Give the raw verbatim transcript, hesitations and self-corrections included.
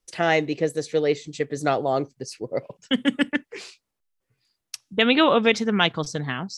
time because this relationship is not long for this world. Then we go over to the Mikaelson house.